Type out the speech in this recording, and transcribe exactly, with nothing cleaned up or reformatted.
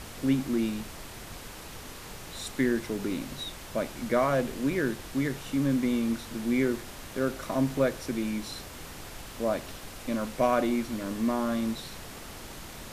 completely spiritual beings. Like God, we are we are human beings. We are there are complexities like in our bodies and our minds